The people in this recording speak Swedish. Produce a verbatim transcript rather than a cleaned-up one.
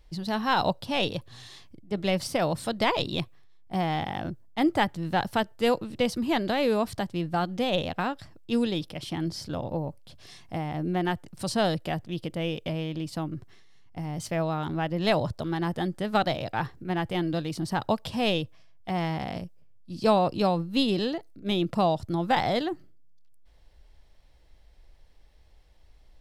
liksom så här, okej, okay, det blev så för dig. Eh, inte att, för att det, det som händer är ju ofta att vi värderar olika känslor och eh, men att försöka, att, vilket är, är liksom eh, svårare än vad det låter, men att inte värdera, men att ändå liksom så här, okej, okay, eh, jag, jag vill min partner väl.